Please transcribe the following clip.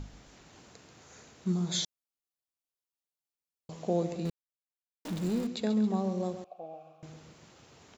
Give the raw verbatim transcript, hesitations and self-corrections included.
Маша кофе детям молоко.